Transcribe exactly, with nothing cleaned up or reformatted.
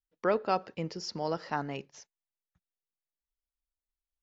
broke up into smaller khanates.